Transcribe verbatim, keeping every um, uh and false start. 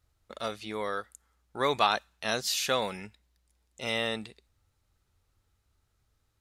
of your robot as shown, and